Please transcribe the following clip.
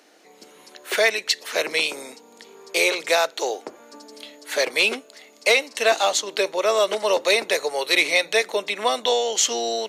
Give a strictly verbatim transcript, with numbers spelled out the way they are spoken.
Félix Fermín, el Gato. Fermín entra a su temporada número veinte como dirigente, continuando su